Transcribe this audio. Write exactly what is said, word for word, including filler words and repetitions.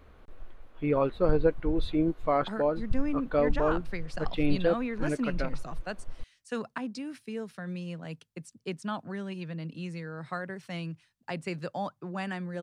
He also has a two-seam Or fastball, you're a doing your curveball, job for a yourself. You know, changeup, you're and a listening to cutter. yourself. That's so I do feel for me like it's it's not really even an easier or harder thing. I'd say the o- when I'm really